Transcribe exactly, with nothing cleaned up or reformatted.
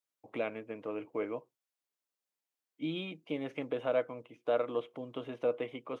clanes dentro del juego y tienes que empezar a conquistar los puntos estratégicos